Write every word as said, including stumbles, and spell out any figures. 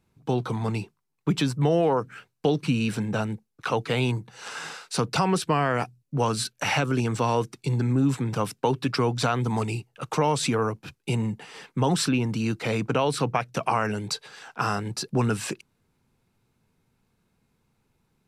bulk of money, which is more bulky even than cocaine. So Thomas Marr was heavily involved in the movement of both the drugs and the money across Europe, in mostly in the U K, but also back to Ireland. And one of